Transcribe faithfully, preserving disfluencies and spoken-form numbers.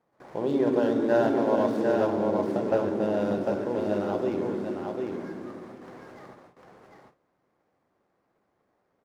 ومن يطع الله ورسوله فقد فاز فوزا عظيما.